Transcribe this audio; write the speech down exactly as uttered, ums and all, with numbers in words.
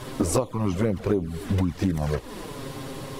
Законот време пребујте имаме.